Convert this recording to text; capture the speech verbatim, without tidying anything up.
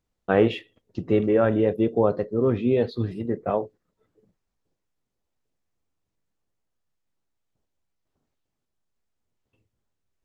mas que tem meio ali a ver com a tecnologia surgindo e tal.